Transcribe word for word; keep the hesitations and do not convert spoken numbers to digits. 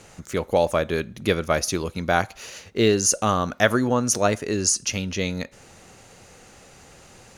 feel qualified to give advice to looking back, is um, everyone's life is changing